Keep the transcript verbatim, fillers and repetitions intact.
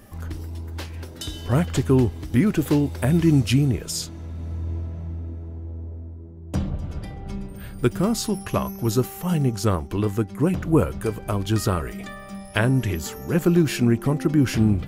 Practical, beautiful and ingenious. The castle clock was a fine example of the great work of Al-Jazari and his revolutionary contribution